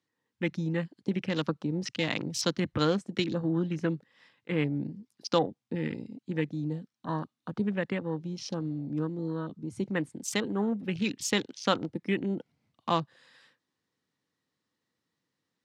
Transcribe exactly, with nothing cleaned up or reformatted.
vagina, det vi kalder for gennemskæring, så det bredeste del af hovedet ligesom øh, står øh, i vagina. Og, og det vil være der, hvor vi som jordmødre, hvis ikke man sådan selv, nogen vil helt selv sådan begynde at